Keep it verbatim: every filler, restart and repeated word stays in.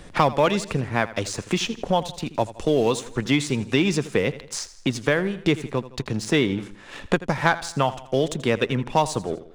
How bodies can have a sufficient quantity of pores for producing these effects is very difficult to conceive, but perhaps not altogether impossible.